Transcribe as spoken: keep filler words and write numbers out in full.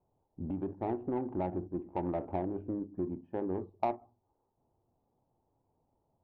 Die Bezeichnung leitet sich vom Lateinischen für die Cellos ab.